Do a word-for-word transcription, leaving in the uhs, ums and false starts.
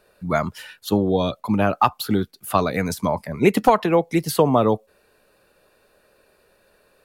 så kommer det här absolut falla en i smaken. Lite partyrock, lite sommarrock.